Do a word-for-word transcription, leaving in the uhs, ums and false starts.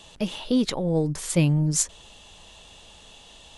I hate old things.